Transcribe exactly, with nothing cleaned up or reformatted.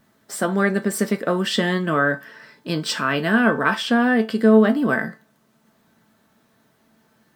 somewhere in the Pacific Ocean or in China or Russia. It could go anywhere.